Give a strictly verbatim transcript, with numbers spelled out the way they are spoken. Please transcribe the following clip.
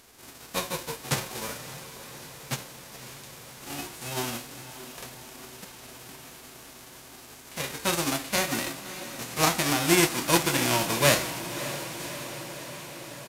Because of my cabinet blocking my lid from opening all the way.